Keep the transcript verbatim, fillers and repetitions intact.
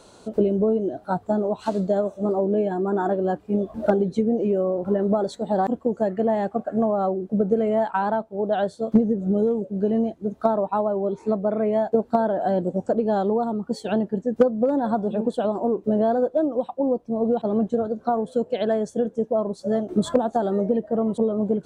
faleembooyin qaataan wax hada daawo quman oo leeyahay ma arag laakiin qandho jibin iyo faleembaal isku xiraa markuu ka galaya korkana waa ku bedelayaa caara kugu dhacayso midab madow ku galin dad qaar waxa way wal isla bararaya dad qaar ay ka dhigaa lugaha ma ka socon kartid dad badan hadda waxay ku socdaan ul magaalada dhan wax ul wata ma ogi wax lama jiro dad qaar oo soo kicilaya sariirtii ku aruursadeen musqul xataa lama gali karo musqul lama gali